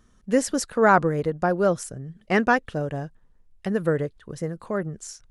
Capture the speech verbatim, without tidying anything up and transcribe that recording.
This was corroborated by Wilson and by Clodagh, and the verdict was in accordance.